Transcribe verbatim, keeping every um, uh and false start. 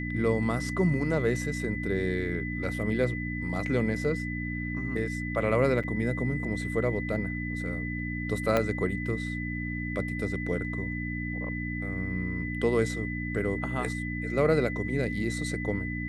Lo más común a veces entre las familias más leonesas Ujú. es para la hora de la comida comen como si fuera botana, o sea, tostadas de cueritos, patitas de puerco, Guau. mm, todo eso, pero Ajá. es es la hora de la comida y eso se comen.